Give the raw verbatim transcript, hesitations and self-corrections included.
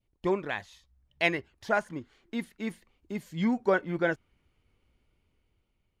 Don't rush. And uh, trust me, if if if you go, you're gonna